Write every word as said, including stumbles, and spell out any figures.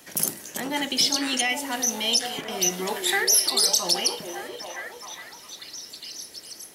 I'm going to be showing you guys how to make a rope turn or a bowie.